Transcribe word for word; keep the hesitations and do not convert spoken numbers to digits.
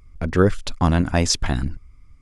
Adrift on an ice pan.